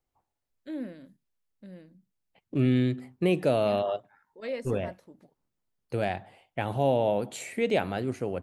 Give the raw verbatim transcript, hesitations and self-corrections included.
嗯嗯，嗯，那挺好的，个我也喜欢对徒步。对，然后缺点嘛，就是我